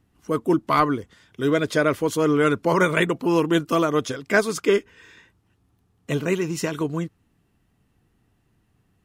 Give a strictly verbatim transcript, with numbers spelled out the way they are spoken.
fue culpable. Lo iban a echar al foso de los leones. El pobre rey no pudo dormir toda la noche. El caso es que el rey le dice algo muy